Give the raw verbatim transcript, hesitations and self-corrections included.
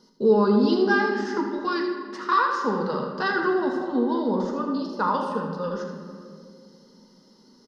我应该是不会插手的，但是如果父母问我说你想要选择